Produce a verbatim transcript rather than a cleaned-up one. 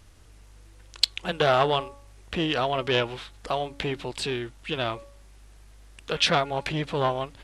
And uh, I want pe I want to be able, I want people to, you know, attract more people. I want